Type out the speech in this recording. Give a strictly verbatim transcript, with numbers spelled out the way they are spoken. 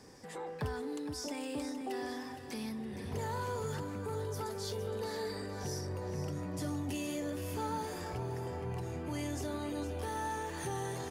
I'm saying nothing. No one's watching us. Don't give a fuck. Wheels on the bus.